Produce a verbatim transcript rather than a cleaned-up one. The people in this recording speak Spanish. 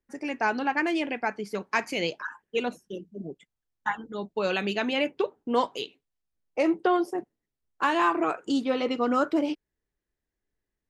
que le está dando la gana y en repartición H D. Que lo siento mucho. No puedo, la amiga mía eres tú, no él. Entonces, agarro y yo le digo, no, tú eres